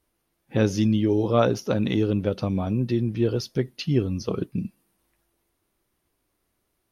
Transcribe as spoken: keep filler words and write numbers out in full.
Herr Siniora ist ein ehrenwerter Mann, den wir respektieren sollten.